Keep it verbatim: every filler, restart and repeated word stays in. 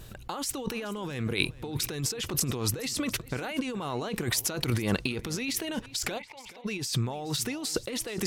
astotajā novembrī, pulksten sešpadsmitos desmit, raidījumā Laikraksts ceturtdiena iepazīstina skaistās Klādijas mola stils estētiski